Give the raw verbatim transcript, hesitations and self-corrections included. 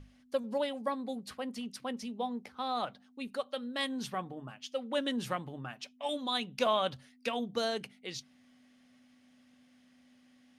The Royal Rumble twenty twenty-one card. We've got the men's Rumble match, the women's Rumble match. Oh my God, Goldberg is